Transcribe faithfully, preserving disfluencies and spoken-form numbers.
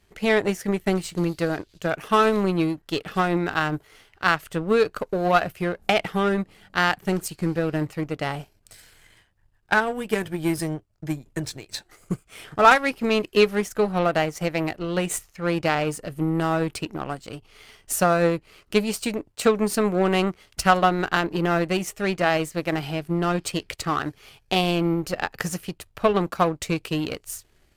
parent, these can be things you can be doing do at home when you get home um, after work, or if you're at home, uh, things you can build in through the day. Are we going to be using the internet? Well, I recommend every school holidays having at least three days of no technology. So give your student children some warning, tell them, um, you know, these three days we're going to have no tech time. And because uh, if you pull them cold turkey, it's